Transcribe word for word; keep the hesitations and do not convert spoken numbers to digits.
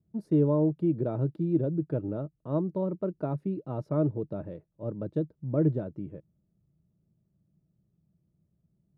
सेवाओं की ग्राहकी रद्द करना आमतौर पर काफ़ी आसान होता है और बचत बढ़ जाती है।